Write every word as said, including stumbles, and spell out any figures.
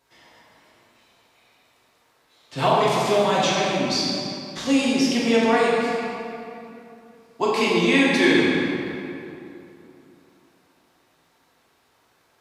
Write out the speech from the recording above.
To help me fulfill my dreams, please give me a break. What can you do?